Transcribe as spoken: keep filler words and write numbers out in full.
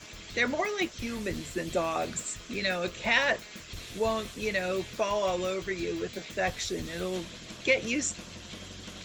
They're more like humans than dogs. You know, a cat won't, you know, fall all over you with affection. It'll get used